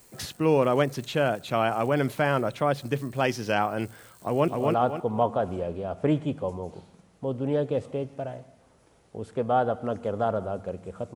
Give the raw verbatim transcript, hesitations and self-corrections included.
explored, I went to church, I, I went and found, I tried some different places out, and I want, I want, औलाद को मौका दिया गया अफ्रीकी कौमों को, वो दुनिया के स्टेज पर आए, उसके बाद अपना किरदार अदा करके ख़त्म